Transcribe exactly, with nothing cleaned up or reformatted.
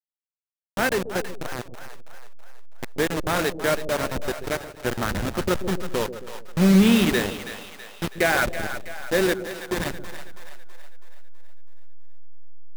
male bene o male già stavano addestrati in Germania, ma soprattutto munire i carri delle persone